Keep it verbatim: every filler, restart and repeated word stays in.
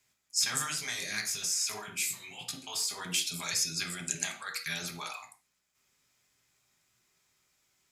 Servers may access storage from multiple storage devices over the network as well.